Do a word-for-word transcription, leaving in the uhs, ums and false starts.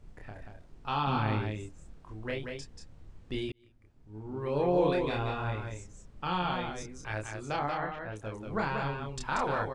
Okay. Eyes. Great, big, rolling eyes. Eyes as large as the round tower.